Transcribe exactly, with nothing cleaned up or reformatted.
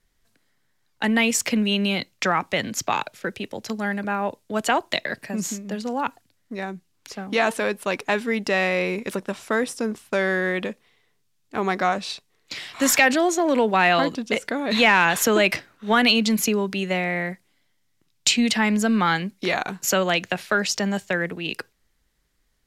a nice, convenient drop-in spot for people to learn about what's out there, because mm-hmm. there's a lot. Yeah. So yeah, so it's like every day. It's like the first and third. Oh my gosh. The schedule is a little wild. Hard to describe. It, yeah. So like one agency will be there two times a month. Yeah. So like the first and the third week.